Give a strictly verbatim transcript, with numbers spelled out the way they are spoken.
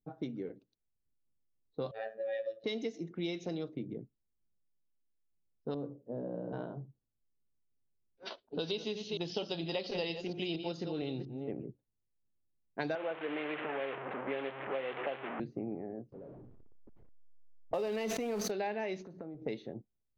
a figure. So as the variable changes, it creates a new figure. So, uh, so this is the sort of interaction that is simply impossible in Nimlib. And that was the main reason why, to be honest, why I started using uh, Solara. Other nice thing of Solara is customization.